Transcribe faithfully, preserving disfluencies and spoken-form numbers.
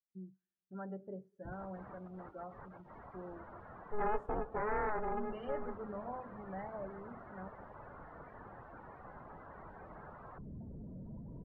Hum, numa depressão, entra num negócio de, tipo, o medo do novo, né, é isso, não